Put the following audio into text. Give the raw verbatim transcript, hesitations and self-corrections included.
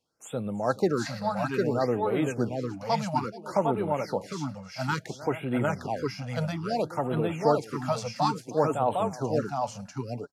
in the market or shorted it in other ways, would probably want to cover those shorts, and that could push it even higher. And they want to cover those shorts because above four thousand two hundred.